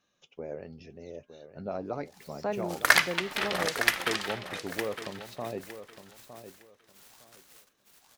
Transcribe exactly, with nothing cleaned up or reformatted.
software engineer, and I liked my job. I also wanted to work on side.